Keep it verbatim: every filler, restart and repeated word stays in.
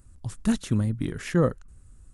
Of that you may be assured.